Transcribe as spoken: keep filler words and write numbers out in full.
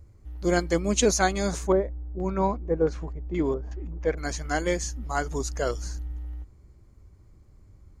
Durante muchos años fue uno de los fugitivos internacionales más buscados.